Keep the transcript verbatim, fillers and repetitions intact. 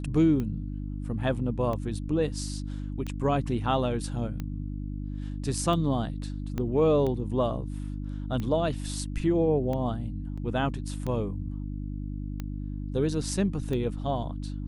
boon from heaven above is bliss which brightly hallows home. 'Tis sunlight to the world of love, and life's pure wine without its foam. There is a sympathy of heart